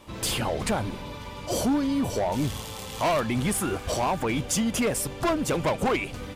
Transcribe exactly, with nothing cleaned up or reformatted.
挑战辉煌。二零一四华为 G T S 颁奖晚会